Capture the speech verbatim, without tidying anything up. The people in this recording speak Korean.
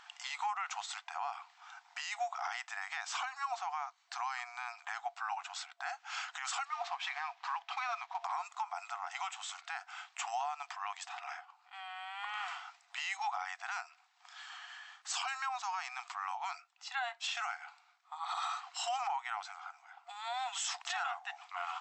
이거를 줬을 때와 미국 아이들에게 설명서가 들어있는 레고 블록을 줬을 때, 그리고 설명서 없이 그냥 블록 통에다 넣고 마음껏 만들어라 이걸 줬을 때 좋아하는 블록이 달라요. 음. 미국 아이들은 설명서가 있는 블록은 싫어해. 싫어해요. 아. 홈워크라고 생각하는 거예요. 음, 숙제라고.